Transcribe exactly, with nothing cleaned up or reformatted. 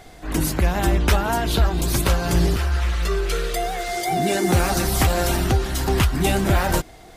Пускай, пожалуйста, мне нравится, мне нравится.